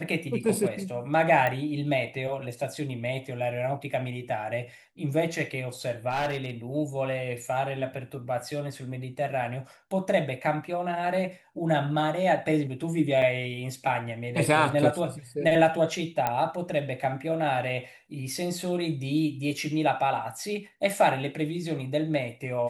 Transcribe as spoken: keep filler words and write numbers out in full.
Perché ti dico questo? Magari il meteo, le stazioni meteo, l'aeronautica militare, invece che osservare le nuvole, fare la perturbazione sul Mediterraneo, potrebbe campionare una marea. Per esempio, tu vivi ai- in Spagna, mi hai detto, Esatto, nella sì, tua, sì, sì. nella tua città potrebbe campionare i sensori di diecimila palazzi e fare le previsioni del meteo